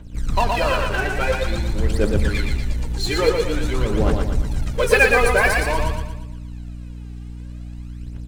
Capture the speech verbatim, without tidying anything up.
Call nine five two, four seven three, zero two zero one. What's in it, girls basketball?